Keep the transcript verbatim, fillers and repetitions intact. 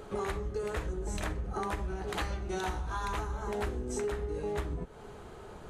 Longer than all the anger I today.